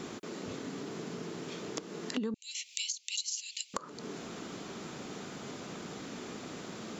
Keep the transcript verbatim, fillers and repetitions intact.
Любовь без пересадок.